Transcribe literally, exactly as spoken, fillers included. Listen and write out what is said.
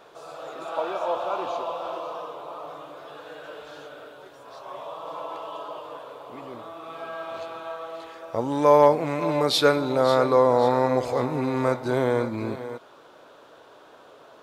پای آخرشه میدونم. اللهم صل على محمد